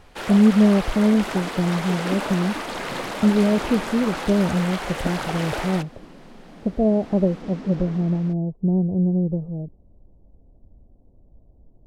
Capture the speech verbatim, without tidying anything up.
I need more appliances down here with me, and the R T C is still unless the possible attack. But there are others of Ibrahim Omar's men in the neighborhood.